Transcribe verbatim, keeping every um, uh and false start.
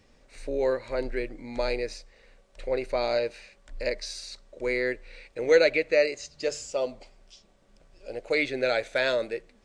four hundred minus twenty-five x squared. And where did I get that? It's just some an equation that I found that